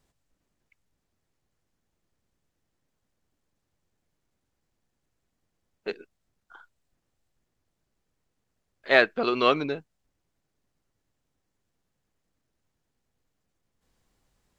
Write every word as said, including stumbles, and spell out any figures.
É, pelo nome, né?